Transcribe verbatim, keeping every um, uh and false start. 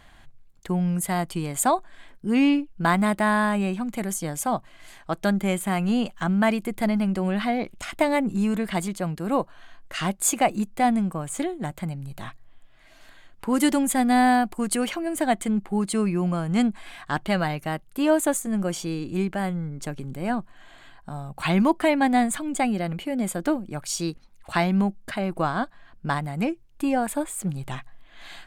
동사 뒤에서 을 만하다의 형태로 쓰여서 어떤 대상이 앞말이 뜻하는 행동을 할 타당한 이유를 가질 정도로 가치가 있다는 것을 나타냅니다. 보조동사나 보조 형용사 같은 보조 용어는 앞에 말과 띄어서 쓰는 것이 일반적인데요. 어, 괄목할 만한 성장이라는 표현에서도 역시 괄목할과 만한을 띄어서 씁니다.